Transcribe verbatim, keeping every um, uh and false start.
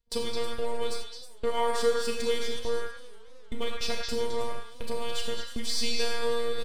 Sometimes our norms, there are certain situations where you might check to a rock, mental ice cream, we've seen that.